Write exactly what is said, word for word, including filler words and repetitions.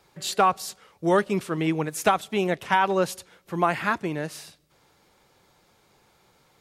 It stops working for me, when it stops being a catalyst for my happiness,